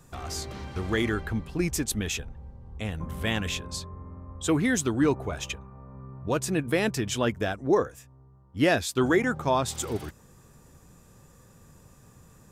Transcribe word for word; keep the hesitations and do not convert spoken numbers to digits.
The raider completes its mission and vanishes. So here's the real question. What's an advantage like that worth? Yes, the raider costs over